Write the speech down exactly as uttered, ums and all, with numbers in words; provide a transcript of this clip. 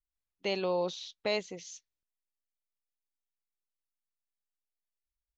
de los peces.